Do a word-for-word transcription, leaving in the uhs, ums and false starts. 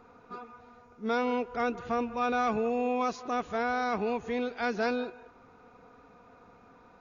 من قد فضله واصطفاه في الأزل.